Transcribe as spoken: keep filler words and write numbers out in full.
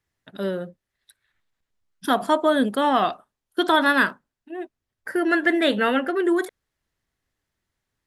เออสอบเข้าปหนึ่งก็คือตอนนั้นอ่ะอืมคือมันเป็นเด็กเนาะมันก็ไม่รู้